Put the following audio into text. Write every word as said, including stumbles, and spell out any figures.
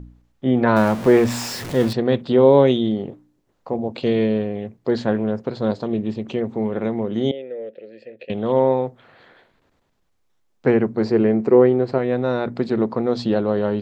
Y nada, pues él se metió y como que, pues algunas personas también dicen que fue un remolino, otros dicen que no, pero pues él entró y no sabía nadar, pues yo lo conocía, lo había